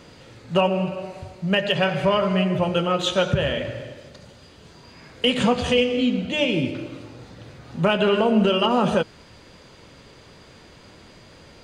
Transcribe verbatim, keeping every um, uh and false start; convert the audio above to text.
dan met de hervorming van de maatschappij. Ik had geen idee waar de landen lagen.